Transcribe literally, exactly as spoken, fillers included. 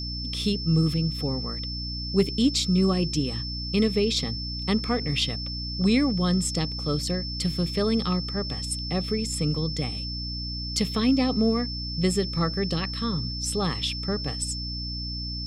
Keep moving forward. With each new idea, innovation, and partnership, we're one step closer to fulfilling our purpose every single day. To find out more, visit parker dot com slash purpose.